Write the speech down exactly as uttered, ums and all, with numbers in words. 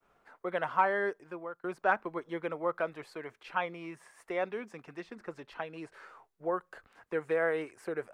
We're going to hire the workers back, but we're, you're going to work under sort of Chinese standards and conditions because the Chinese work, they're very sort of